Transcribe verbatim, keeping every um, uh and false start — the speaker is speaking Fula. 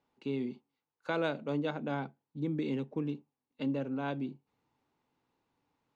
kewi kala ɗo jahɗa yimɓe ene kuli e nder laabi